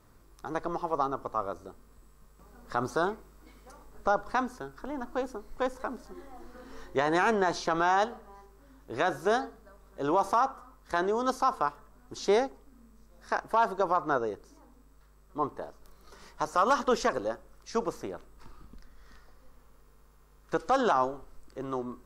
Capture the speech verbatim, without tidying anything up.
احنا كم محافظة عندنا بقطاع غزة؟ خمسة؟ طيب خمسة، خلينا كويسة، كويس خمسة. يعني عندنا الشمال غزة، الوسط خان يونس، رفح، مش هيك؟ فايف جفرنريت. ممتاز. هسا لاحظوا شغلة، شو بصير؟ تطلعوا انه